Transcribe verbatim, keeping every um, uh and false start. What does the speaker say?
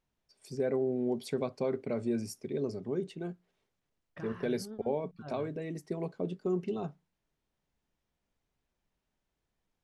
Fizeram um observatório para ver as estrelas à noite, né? Tem um telescópio e tal, e Caramba! daí eles têm um local de camping lá.